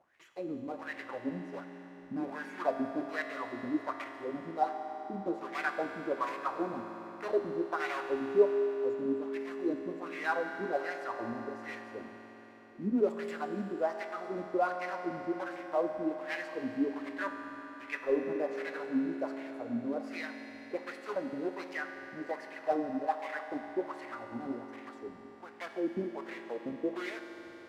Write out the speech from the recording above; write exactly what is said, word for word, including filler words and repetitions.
È normale che provincia, ma adesso la cultura de lo que utiliza la nacional, junto a su hermana cómplice Paola Juana, que representa a la oposición, pues que los organismos consolidaron una alianza con muchas elecciones. Y uno de los cuestionamientos de este cambio electoral es la oposición a los resultados preliminares cometidos con Trump, y que producen reacciones de los feministas como Fernando García, que cuestionan que la fecha no se ha explicado de manera correcta cómo se ganó una de las elecciones. Pues paso el tiempo de